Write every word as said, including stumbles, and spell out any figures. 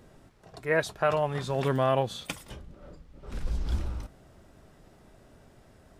gas pedal on these older models.